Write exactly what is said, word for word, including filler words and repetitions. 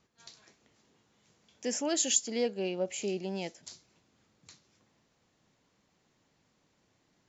ты слышишь телегой вообще или нет